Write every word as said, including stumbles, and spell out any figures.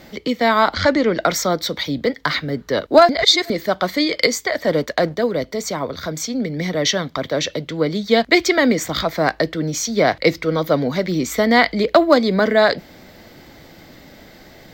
الإذاعة خبير الأرصاد صبحي بن أحمد. والشفن الثقافي استأثرت الدورة التاسعة والخمسين من مهرجان قرطاج الدولية باهتمام الصحافة التونسية، إذ تنظم هذه السنة لأول مرة